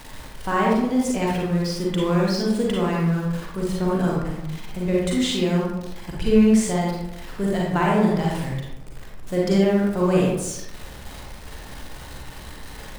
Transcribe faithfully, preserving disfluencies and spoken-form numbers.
Five minutes afterwards, the doors of the drawing room were thrown open, and Bertuccio, appearing, said, with a violent effort, "The dinner awaits."